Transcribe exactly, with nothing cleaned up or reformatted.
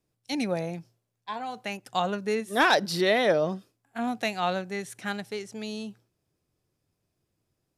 Anyway, I don't think all of this... Not jail. I don't think all of this kind of fits me.